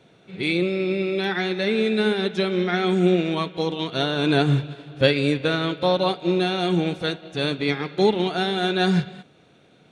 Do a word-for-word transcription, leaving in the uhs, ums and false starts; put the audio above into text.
إن علينا جمعه وقرآنه فإذا قرأناه فاتبع قرآنه